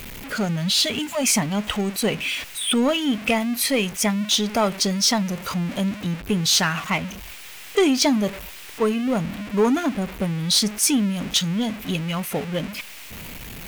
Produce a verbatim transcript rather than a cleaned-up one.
可能是因为想要脱罪，所以干脆将知道真相的童恩一并杀害。对于这样的推论，罗纳德本人是既没有承认也没有否认。